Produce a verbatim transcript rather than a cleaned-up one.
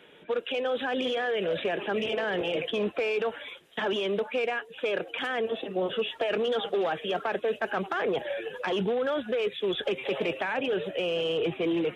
¿Por qué no salía a denunciar también a Daniel Quintero, sabiendo que era cercano según sus términos o hacía parte de esta campaña? Algunos de sus exsecretarios, eh, el